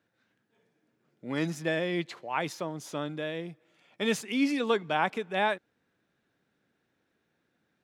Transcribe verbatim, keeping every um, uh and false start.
Wednesday, twice on Sunday. And it's easy to look back at that